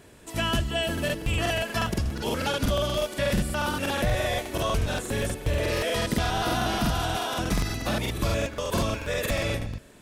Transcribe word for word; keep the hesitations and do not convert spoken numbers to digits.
Calles de tierra, por la noche sangraré con las estrellas. A mi pueblo volveré.